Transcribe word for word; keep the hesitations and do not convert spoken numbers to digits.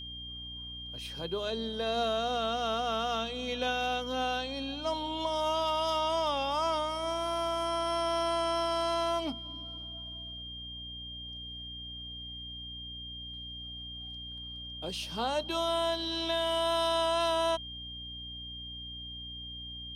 أشهد أن لا إله إلا الله أشهد أن لا